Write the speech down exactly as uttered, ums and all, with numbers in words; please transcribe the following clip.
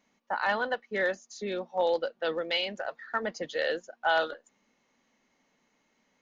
The island appears to hold the remains of hermitages of